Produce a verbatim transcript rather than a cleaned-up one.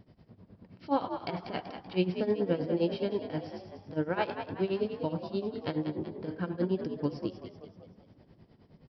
Ford accepts Jason's resignation as the right way for him and the company to proceed.